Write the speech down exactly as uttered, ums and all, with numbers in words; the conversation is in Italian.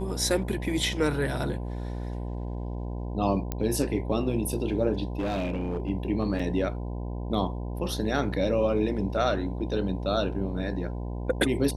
sempre più vicino al reale. No, pensa che quando ho iniziato a giocare a G T A ero in prima media. No, forse neanche, ero alle elementari, in quinta elementare, prima media. Quindi penso